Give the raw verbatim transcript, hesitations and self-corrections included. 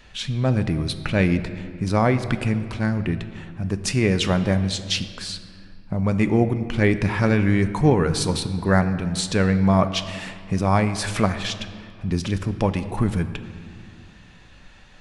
As the melody was played, his eyes became clouded, and the tears ran down his cheeks. And when the organ played the Hallelujah chorus or some grand and stirring march, his eyes flashed and his little body quivered.